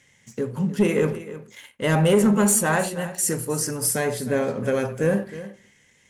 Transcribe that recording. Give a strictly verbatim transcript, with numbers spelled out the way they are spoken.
Eu comprei. eu- é a mesma passagem, né? Que se eu fosse no site da, da Latam,